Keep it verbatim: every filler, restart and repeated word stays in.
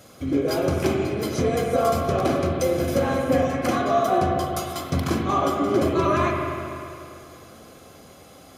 You gotta see the chance of God in the time that come on. Are you alright?